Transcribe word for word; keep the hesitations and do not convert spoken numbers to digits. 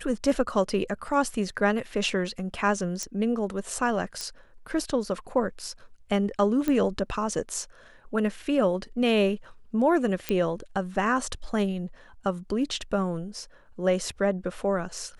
with difficulty across these granite fissures and chasms mingled with silex, crystals of quartz, and alluvial deposits, when a field, nay, more than a field, a vast plain of bleached bones, lay spread before us.